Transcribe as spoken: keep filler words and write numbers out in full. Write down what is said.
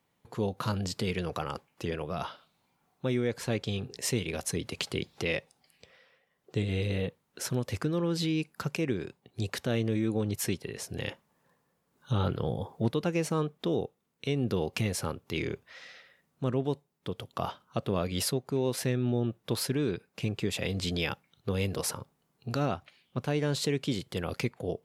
を感じているのかなっていうのが、まあ、ようやく最近整理がついてきていて、で、そのテクノロジー×肉体の融合についてですね、あの、乙武さんと遠藤健さんっていう、まあ、ロボットとか、あとは義足を専門とする研究者エンジニアの遠藤さんが、まあ、対談してる記事っていうのは結構